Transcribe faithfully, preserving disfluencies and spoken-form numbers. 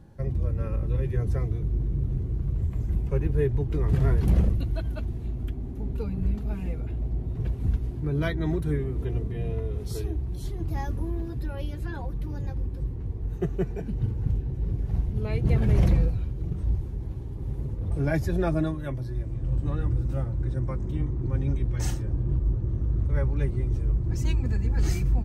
上团啊，都一定要上去。快啲去 book 定行开。book 到你快吧。Men lijkt me moeten we kunnen weer. Sint hoe moet er je van auto naar boek. Lijkt hem beetje. Lijkt is na kan yang pasti yang. No yang pasti terang. Kesempat kim maning ki pasti. Kaya boleh yang sih. Asing betul dia pada iPhone.